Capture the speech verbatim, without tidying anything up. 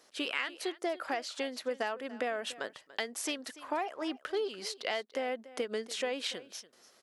She answered their questions without embarrassment and seemed quietly pleased at their demonstrations.